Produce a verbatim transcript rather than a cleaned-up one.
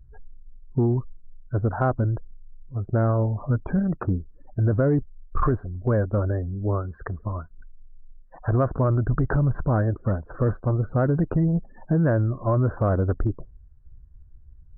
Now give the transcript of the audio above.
who, as it happened, was now a turnkey in the very prison where Darnay was confined, and left London to become a spy in France, first on the side of the king and then on the side of the people.